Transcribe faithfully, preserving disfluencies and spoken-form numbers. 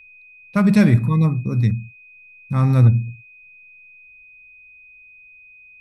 Tabii tabii, konu o değil. Anladım.